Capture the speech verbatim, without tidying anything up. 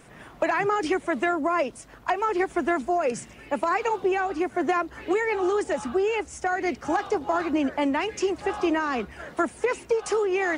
But I'm out here for their rights. I'm out here for their voice. If I don't be out here for them, we're going to lose this. We have started collective bargaining in nineteen fifty-nine. For fifty-two years,